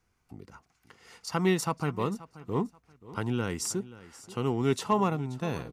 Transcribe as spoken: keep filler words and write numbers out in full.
삼일사팔 번 어? 바닐라 아이스? 저는 오늘 처음 알았는데